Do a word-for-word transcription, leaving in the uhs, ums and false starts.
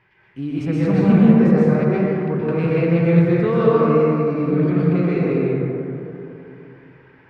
Y, y se me hizo muy interesante porque en efecto, eh, yo creo que